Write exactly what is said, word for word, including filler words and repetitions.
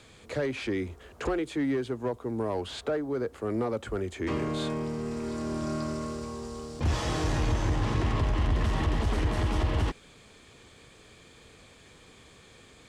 Keishi, twenty-two years of rock and roll. Stay with it for another twenty-two years.